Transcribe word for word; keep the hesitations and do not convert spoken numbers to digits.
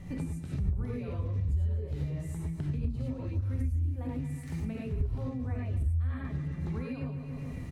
It's real delicious. Enjoy crispy flakes made with whole grains and real